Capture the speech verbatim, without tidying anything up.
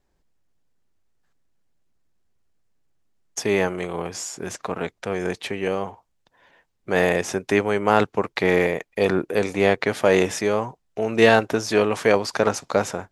Sí, amigo, es, es correcto. Y de hecho yo me sentí muy mal porque el, el día que falleció, un día antes yo lo fui a buscar a su casa